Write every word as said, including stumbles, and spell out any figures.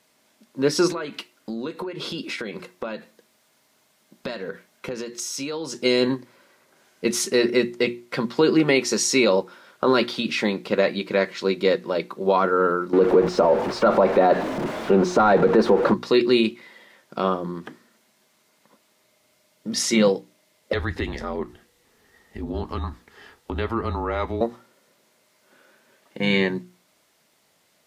This is like liquid heat shrink, but better, because it seals in. It's it, it it completely makes a seal. Unlike heat shrink, you could actually get like water, liquid salt, and stuff like that inside, but this will completely um, seal everything out. It won't un will never unravel, and